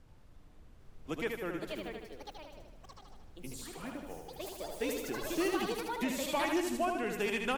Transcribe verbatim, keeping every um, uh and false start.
Look at thirty-two. In spite of all, they still sinned. Despite his wonders, they did not.